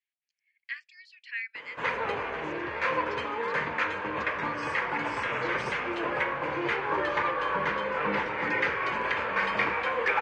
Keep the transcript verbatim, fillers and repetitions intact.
After his retirement and